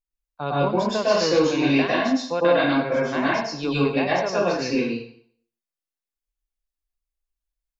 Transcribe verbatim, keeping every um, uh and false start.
Alguns dels seus militants foren empresonats i obligats a l'exili.